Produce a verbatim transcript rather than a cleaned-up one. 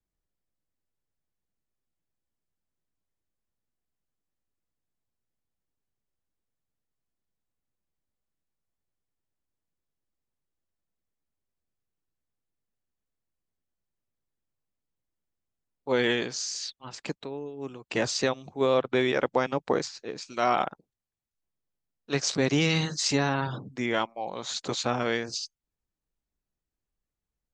Pues más que todo lo que hace a un jugador de V R bueno, pues es la, la experiencia, digamos, tú sabes,